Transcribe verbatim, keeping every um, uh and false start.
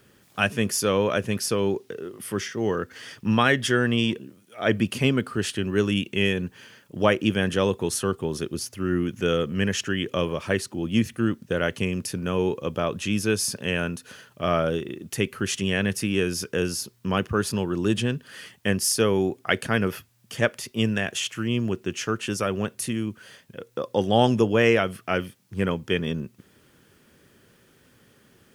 I think so. I think so uh, for sure. My journey, I became a Christian really in white evangelical circles. It was through the ministry of a high school youth group that I came to know about Jesus and uh, take Christianity as as my personal religion. And so I kind of kept in that stream with the churches I went to. Along the way, I've I've you know been in